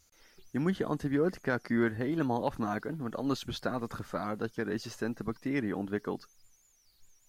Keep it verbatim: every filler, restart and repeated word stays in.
Je moet je antibiotica-kuur helemaal afmaken, want anders bestaat het gevaar dat je resistente bacteriën ontwikkelt.